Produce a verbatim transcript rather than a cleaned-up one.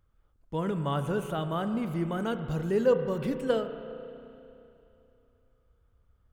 पण माझं सामान मी विमानात भरलेलं बघितलं.